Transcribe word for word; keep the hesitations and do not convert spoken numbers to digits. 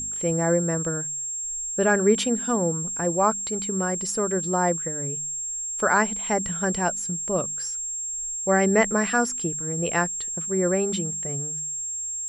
thing I remember, but on reaching home I walked into my disordered library, for I had had to hunt out some books, where I met my housekeeper in the act of rearranging things.